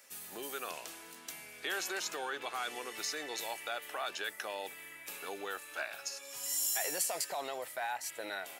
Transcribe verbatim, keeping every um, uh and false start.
Moving on. Here's their story behind one of the singles off that project called Nowhere Fast. This song's called Nowhere Fast, and uh,